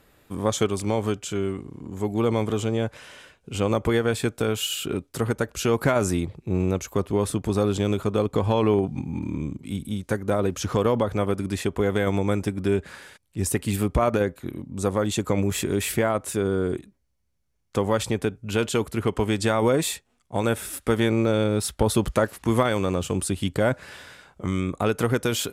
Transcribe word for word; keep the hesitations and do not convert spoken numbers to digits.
wasze rozmowy, czy w ogóle mam wrażenie, że ona pojawia się też trochę tak przy okazji, na przykład u osób uzależnionych od alkoholu i, i tak dalej, przy chorobach nawet, gdy się pojawiają momenty, gdy jest jakiś wypadek, zawali się komuś świat, to właśnie te rzeczy, o których opowiedziałeś, one w pewien sposób tak wpływają na naszą psychikę, ale trochę też